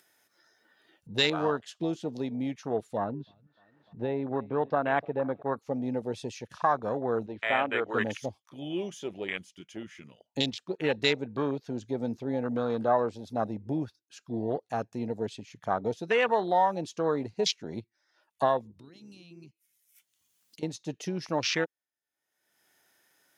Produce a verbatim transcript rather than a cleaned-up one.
They wow. were exclusively mutual funds. They were built on academic work from the University of Chicago, where the founder and they were of the exclusively institutional. In, yeah, David Booth, who's given three hundred million dollars, is now the Booth School at the University of Chicago. So they have a long and storied history of bringing institutional share